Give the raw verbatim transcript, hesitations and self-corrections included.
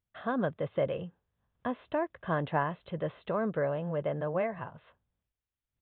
hum of the city, a stark contrast to the storm brewing within the warehouse.